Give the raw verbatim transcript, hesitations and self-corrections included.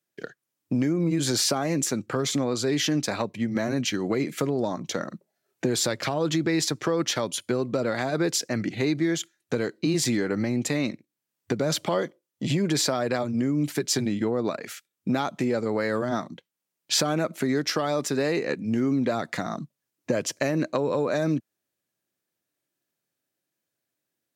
Noom uses science and personalization to help you manage your weight for the long term. Their psychology-based approach helps build better habits and behaviors that are easier to maintain. The best part? You decide how Noom fits into your life, not the other way around. Sign up for your trial today at Noom dot com. That's N O O M